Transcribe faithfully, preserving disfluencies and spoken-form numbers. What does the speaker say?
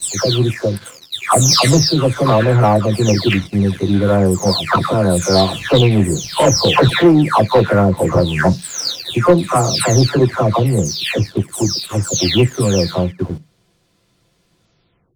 tak když se, aby se zase máme hrát na ty merkuritní, který teda je jako apasána, teda to není vě. To je ostrý a to teda je pokladní. Přitom ta, ta historická paměť, ještě zase uvěřila, jaká